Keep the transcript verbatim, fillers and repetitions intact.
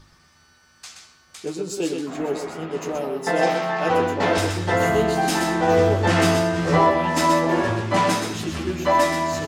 It doesn't say to rejoice in the trial itself, at the trial, but in the face of the trial. Persecution.